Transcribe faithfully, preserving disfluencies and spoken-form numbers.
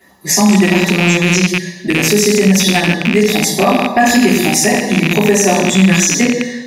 Au sein du département juridique de la Société nationale des transports, Patrick est français, il est professeur d'université